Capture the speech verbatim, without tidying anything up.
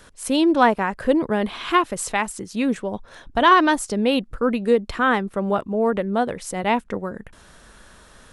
Seemed like I couldn't run half as fast as usual, but I must have made pretty good time from what Mord and Mother said afterward.